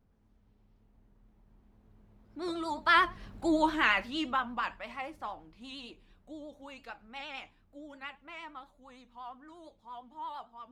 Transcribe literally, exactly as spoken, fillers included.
มึงรู้ปะกูหาที่บำบัดไปให้สองที่กูคุยกับแม่กูนัดแม่มาคุยพร้อมลูกพร้อมพ่อพร้อม